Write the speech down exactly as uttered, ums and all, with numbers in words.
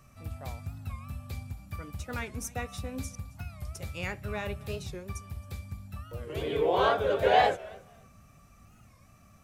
control. From termite inspections to ant eradications. When you want the best,